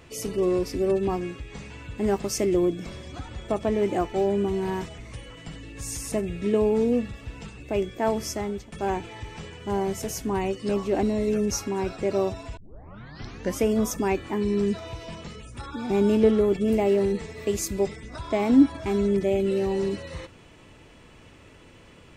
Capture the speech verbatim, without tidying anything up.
siguro, siguro mag, ano ako sa load. Papaload ako mga sa Globe, five thousand, tsaka uh, sa Smart, medyo ano yung Smart, pero kasi yung Smart, ang uh, niloload nila yung Facebook ten, and then yung